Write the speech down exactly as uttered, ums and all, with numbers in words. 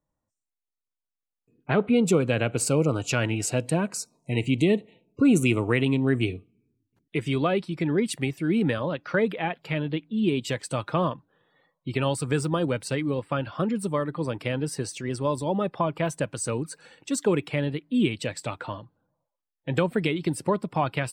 I hope you enjoyed that episode on the Chinese head tax, and if you did, please leave a rating and review. If you like, you can reach me through email at craig at canada e h x dot com. You can also visit my website where you'll find hundreds of articles on Canada's history as well as all my podcast episodes. Just go to canada e h x dot com. And don't forget, you can support the podcast